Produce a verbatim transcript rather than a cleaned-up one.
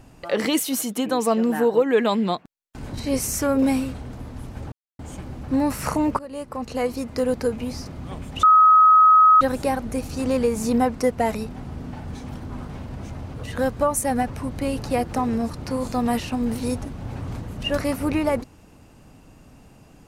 ressuscité dans un nouveau rôle le lendemain. J'ai sommeil. Mon front collé contre la vitre de l'autobus. Je regarde défiler les immeubles de Paris. Je repense à ma poupée qui attend mon retour dans ma chambre vide. J'aurais voulu la